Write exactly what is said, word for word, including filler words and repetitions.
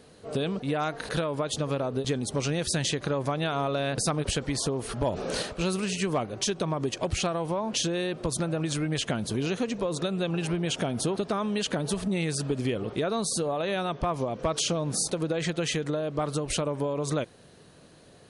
tym, jak kreować nowe rady dzielnic. Może nie w sensie kreowania, ale samych przepisów, bo proszę zwrócić uwagę, czy to ma być obszarowo, czy pod względem liczby mieszkańców. Jeżeli chodzi pod względem liczby mieszkańców, to tam mieszkańców nie jest zbyt wielu. Jadąc z Aleja Jana Pawła, patrząc, to wydaje się to osiedle bardzo obszarowo rozległe.